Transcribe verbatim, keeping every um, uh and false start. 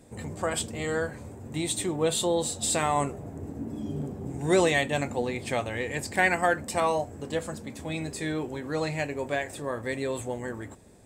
compressed air. These two whistles sound really identical to each other. It's kind of hard to tell the difference between the two. We really had to go back through our videos when we were recording.